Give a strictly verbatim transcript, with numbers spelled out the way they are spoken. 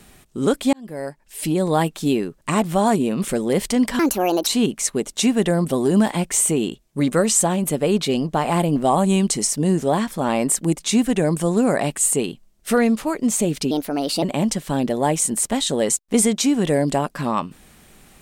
Look younger, feel like you. Add volume for lift and contour in the cheeks with Juvederm Voluma X C. Reverse signs of aging by adding volume to smooth laugh lines with Juvederm Volure X C. For important safety information and to find a licensed specialist, visit Juvederm dot com.